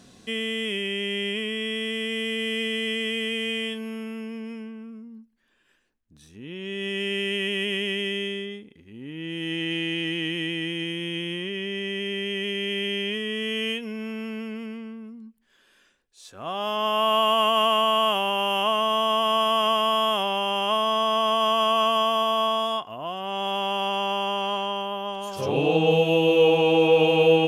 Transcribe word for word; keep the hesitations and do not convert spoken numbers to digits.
조